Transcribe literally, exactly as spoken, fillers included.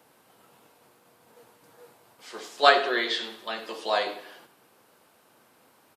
for flight duration, length of flight,